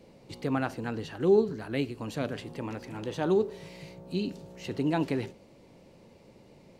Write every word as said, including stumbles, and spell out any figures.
Sistema Nacional de Salud, la ley que consagra el Sistema Nacional de Salud, y se tengan que